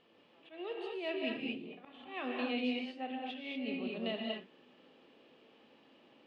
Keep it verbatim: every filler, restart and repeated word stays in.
Rhyngot ti a fi, efallai awn ni eisiau ar y tren i fod yn erbyn.